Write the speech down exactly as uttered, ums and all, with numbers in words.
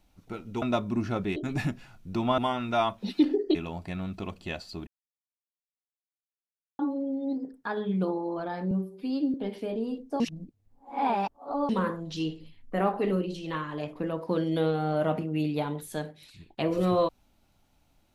Per, domanda a bruciapelo. Domanda che non te l'ho chiesto. Um, allora, il mio film preferito è Mangi, però quello originale, quello con eh, Robbie Williams. È uno